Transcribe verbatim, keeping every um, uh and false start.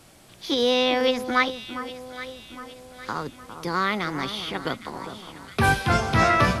Here is my... Oh, darn on the sugar bowl.